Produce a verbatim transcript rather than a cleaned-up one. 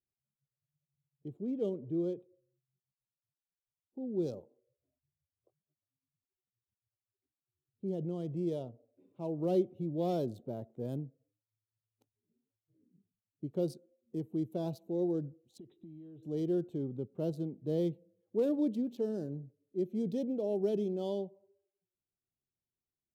If we don't do it, who will? He had no idea how right he was back then. Because if we fast forward sixty years later to the present day, where would you turn if you didn't already know